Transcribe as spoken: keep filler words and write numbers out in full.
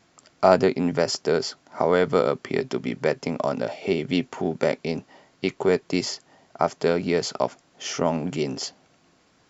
Other investors however appear to be betting on A heavy pullback in equities after years of strong gains